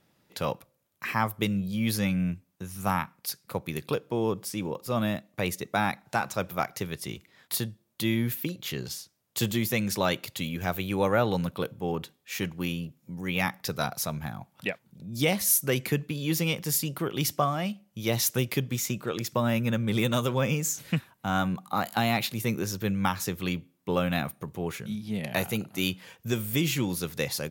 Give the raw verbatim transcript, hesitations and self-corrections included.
top have been using that, copy the clipboard, see what's on it, paste it back, that type of activity to do features, to do things like, do you have a U R L on the clipboard? Should we react to that somehow? Yeah. Yes, they could be using it to secretly spy. Yes, they could be secretly spying in a million other ways. um, I, I actually think this has been massively blown out of proportion. Yeah. I think the the visuals of this are